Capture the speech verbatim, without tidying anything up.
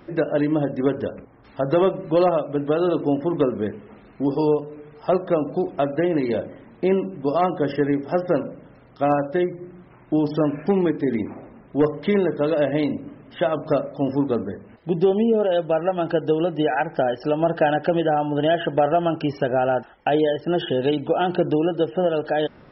إذا أريمها الدبدة هذا قولها بالبلد كونفور قلبه وهو هل كان كو الدينية إن قوانك شريف حسن قاتي وصن كمترين وكيل كلاهين شعبك كونفور قلبه gudoomiye hore ee baarlamaanka dawladda Carta isla markaana kamid ah mudanayaasha baarlamaanka sagaalaad ayaa isna sheegay go'aanka dawladda federaalka